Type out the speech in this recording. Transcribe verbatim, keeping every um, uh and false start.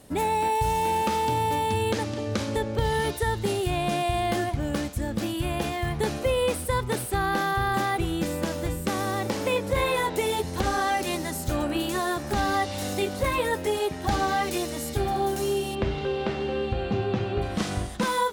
Name the birds of the air, the birds of the air, the beasts of the sod, beasts of the sod. They play a big part in the story of God. They play a big part in the story.